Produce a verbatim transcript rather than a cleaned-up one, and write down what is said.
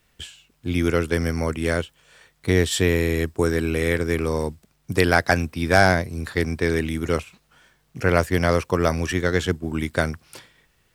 libros de memorias que se pueden leer de lo de la cantidad ingente de libros relacionados con la música que se publican.